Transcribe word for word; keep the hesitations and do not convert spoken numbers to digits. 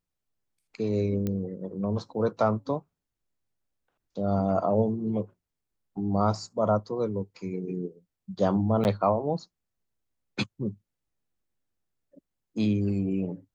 que no nos cubre tanto, a- aún más barato de lo que ya manejábamos. Y